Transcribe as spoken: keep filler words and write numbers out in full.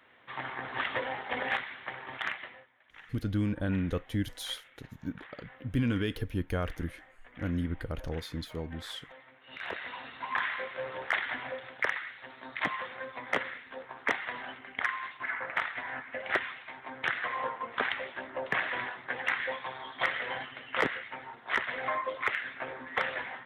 moeten doen en dat duurt... Binnen een week heb je je kaart terug. Een nieuwe kaart alleszins wel, dus...